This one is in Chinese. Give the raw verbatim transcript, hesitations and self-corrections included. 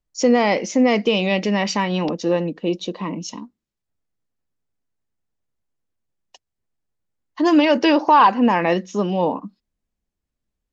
现在现在电影院正在上映，我觉得你可以去看一下。他都没有对话，他哪来的字幕？